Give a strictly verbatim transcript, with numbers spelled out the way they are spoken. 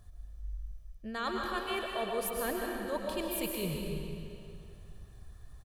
নামথাংয়ের অবস্থান দক্ষিণ সিকিম।